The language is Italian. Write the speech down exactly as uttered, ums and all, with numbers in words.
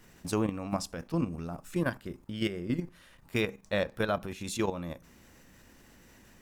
quindi non mi aspetto nulla, fino a che ieri, che è per la precisione